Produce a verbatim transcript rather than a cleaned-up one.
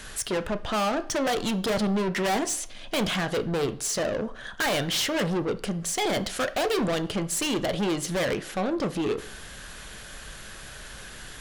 Ask your papa to let you get a new dress and have it made so. I am sure he would consent, for anyone can see that he is very fond of you.